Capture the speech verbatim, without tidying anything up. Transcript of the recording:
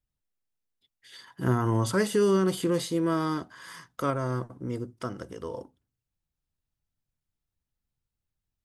あの、最初、あの、広島から巡ったんだけど、